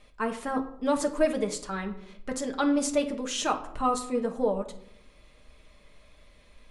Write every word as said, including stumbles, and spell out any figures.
I felt not a quiver this time, but an unmistakable shock passed through the horde.